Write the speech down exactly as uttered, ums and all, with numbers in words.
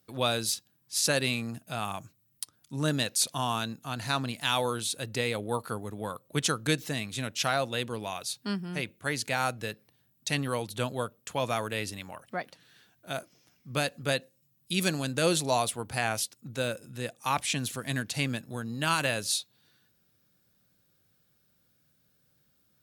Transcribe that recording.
was setting um, limits on on how many hours a day a worker would work, which are good things. You know, child labor laws. Mm-hmm. Hey, praise God that ten-year-olds don't work twelve-hour days anymore. Right. Uh, but but even when those laws were passed, the the options for entertainment were not as